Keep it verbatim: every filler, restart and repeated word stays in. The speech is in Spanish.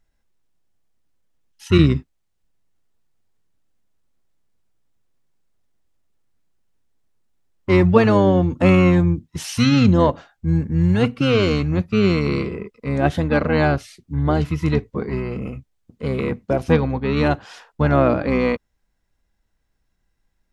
Mm. Sí, Eh, bueno, em, sí, no, n- no es que, no es que eh, hayan carreras más difíciles pues, eh, eh, per se, como que diga, bueno, eh,